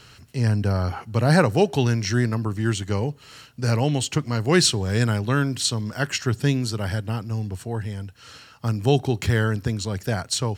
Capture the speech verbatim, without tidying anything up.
And uh, but I had a vocal injury a number of years ago that almost took my voice away, and I learned some extra things that I had not known beforehand on vocal care and things like that. So